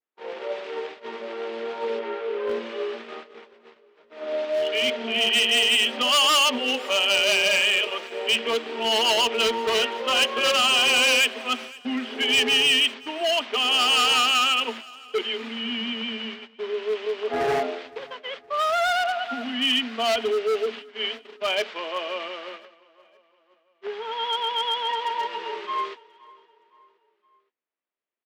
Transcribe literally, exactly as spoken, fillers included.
J'écris à mon père, et je tremble que cette lettre où j'ai mis ton cœur se l'irrite. Oui, Malo, j'ai très peur.